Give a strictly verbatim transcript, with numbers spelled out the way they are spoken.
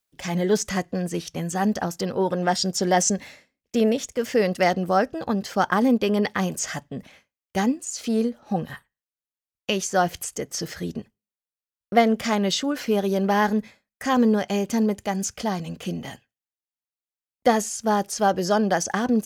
keine Lust hatten, sich den Sand aus den Ohren waschen zu lassen, die nicht geföhnt werden wollten und vor allen Dingen eins hatten: ganz viel Hunger. Ich seufzte zufrieden. Wenn keine Schulferien waren, kamen nur Eltern mit ganz kleinen Kindern. Das war zwar besonders abends